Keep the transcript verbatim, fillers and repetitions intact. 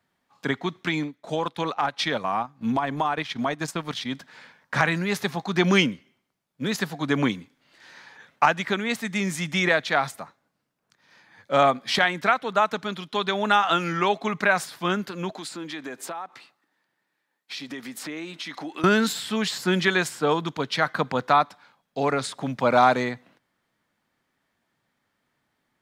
trecut prin cortul acela, mai mare și mai desăvârșit, care nu este făcut de mâini. Nu este făcut de mâini. Adică nu este din zidirea aceasta. Uh, și a intrat odată pentru totdeauna în locul preasfânt, nu cu sânge de țapi și de viței, ci cu însuși sângele său, după ce a căpătat o răscumpărare